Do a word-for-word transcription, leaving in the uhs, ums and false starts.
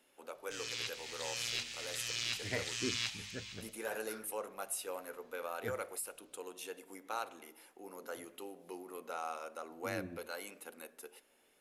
o da quello che vedevo grosso in palestra mi cercavo eh, sì. di, di tirare le informazioni e robe varie. Ora questa tuttologia di cui parli, uno da YouTube, uno da, dal web, mm. da internet,